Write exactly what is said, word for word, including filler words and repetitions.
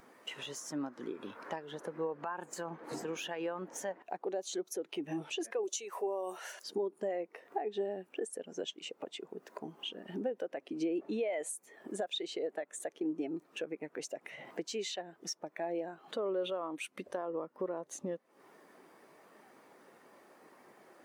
się wszyscy modlili. Także to było bardzo wzruszające. Akurat ślub córki był. Wszystko ucichło, smutek, także wszyscy rozeszli się po cichutku, że był to taki dzień i jest. Zawsze się tak z takim dniem człowiek jakoś tak wycisza, uspokaja. To leżałam w szpitalu akurat, nie